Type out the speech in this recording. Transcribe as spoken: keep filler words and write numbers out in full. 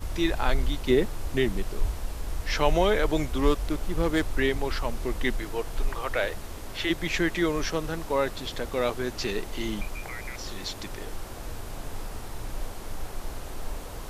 ব্যক্তির আঙ্গিকে নির্মিত। সময় এবং দূরত্ব কিভাবে প্রেম ও সম্পর্কের বিবর্তন ঘটায় সেই বিষয়টি অনুসন্ধান করার চেষ্টা করা হয়েছে এই সিরিজটিতে।